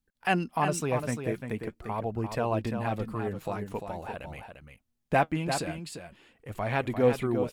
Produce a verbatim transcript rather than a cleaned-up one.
And honestly, and honestly I think, I think they, they, they could probably tell I didn't have a career in flag football ahead of me. That being, that said, being said, if I had to, if go, I had through to go